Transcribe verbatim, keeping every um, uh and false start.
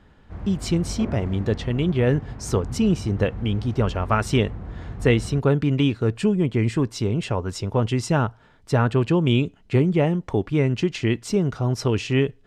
一千七百名的成年人所进行的民意调查发现，在新冠病例和住院人数减少的情况之下，加州州民仍然普遍支持健康措施，